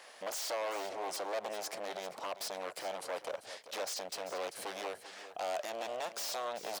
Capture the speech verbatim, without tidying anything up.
Massari, who is a Lebanese-Canadian pop singer, kind of like a Justin Timberlake figure. Uh, and the next song is